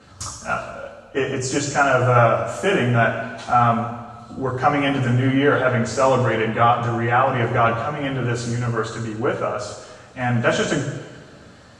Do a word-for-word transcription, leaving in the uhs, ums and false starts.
Uh, it, it's just kind of uh, fitting that um, we're coming into the new year having celebrated God, the reality of God coming into this universe to be with us. And that's just a